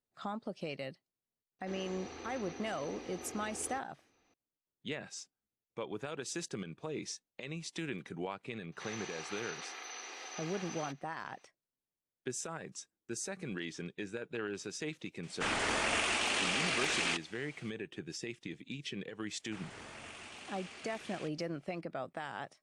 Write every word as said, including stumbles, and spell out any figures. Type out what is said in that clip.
complicated. I mean, I would know. It's my stuff. Yes, but without a system in place, any student could walk in and claim it as theirs. I wouldn't want that. Besides, the second reason is that there is a safety concern. The university is very committed to the safety of each and every student. I definitely didn't think about that.